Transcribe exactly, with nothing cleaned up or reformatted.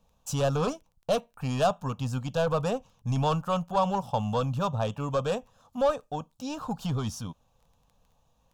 চিয়ালৈ এক ক্ৰীড়া প্ৰতিযোগিতাৰ বাবে নিমন্ত্ৰণ পোৱা মোৰ সম্বন্ধীয় ভাইটোৰ বাবে মই অতি সুখী হৈছো